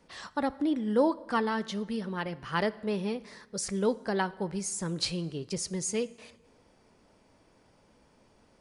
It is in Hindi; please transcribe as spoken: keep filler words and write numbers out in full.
और अपनी लोक कला जो भी हमारे भारत में है उस लोक कला को भी समझेंगे, जिसमें से